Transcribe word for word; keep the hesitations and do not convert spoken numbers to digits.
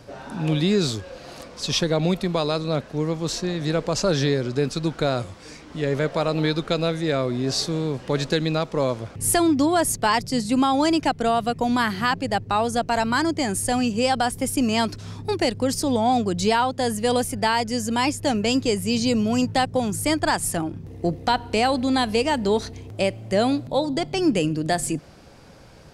No liso, se chegar muito embalado na curva, você vira passageiro dentro do carro. E aí vai parar no meio do canavial e isso pode terminar a prova. São duas partes de uma única prova com uma rápida pausa para manutenção e reabastecimento. Um percurso longo, de altas velocidades, mas também que exige muita concentração. O papel do navegador é tão ou dependendo da situação.